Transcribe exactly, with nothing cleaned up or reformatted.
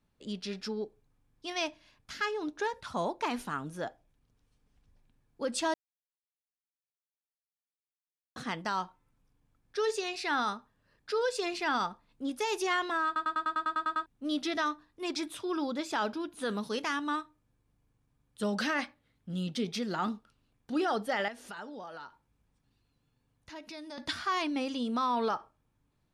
一只猪，因为它用砖头盖房子。我敲喊道：“猪先生，猪先生，你在家吗？”你知道那只粗鲁的小猪怎么回答吗？走开，你这只狼，不要再来烦我了。它真的太没礼貌了。